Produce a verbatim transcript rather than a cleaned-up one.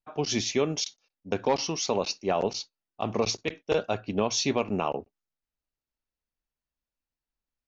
posicions de cossos celestials amb respecte a equinocci vernal.